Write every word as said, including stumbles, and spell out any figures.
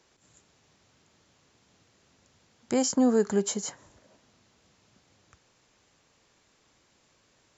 песню выключить